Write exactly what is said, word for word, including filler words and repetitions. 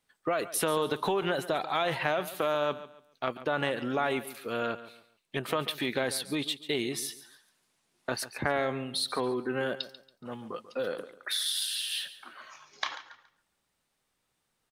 Right, so the coordinates that I have, uh, I've done it live uh, in front of you guys, which is ASCAM's coordinate number X.